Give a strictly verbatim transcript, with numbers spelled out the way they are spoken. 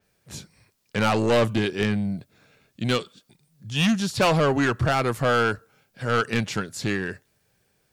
and I loved it. And, you know, you just tell her we were proud of her, her entrance here.